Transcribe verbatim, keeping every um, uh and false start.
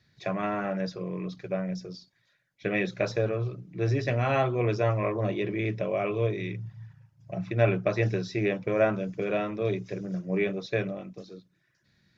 chamanes o los que dan esos remedios caseros, les dicen algo, les dan alguna hierbita o algo y al final el paciente sigue empeorando, empeorando y termina muriéndose, ¿no? Entonces,